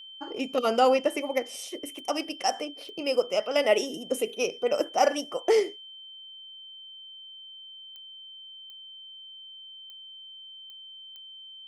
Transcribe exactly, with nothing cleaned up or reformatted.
Y tomando agüita así como que, es que está muy picante y me gotea por la nariz y no sé qué, pero está rico.